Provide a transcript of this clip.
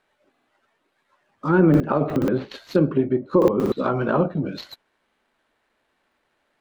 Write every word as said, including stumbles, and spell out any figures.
I'm an alchemist simply because I'm an alchemist.